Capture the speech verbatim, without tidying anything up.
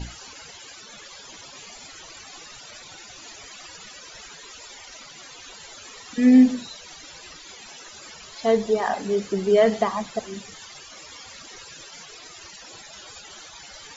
مم. شادية بجد عسل.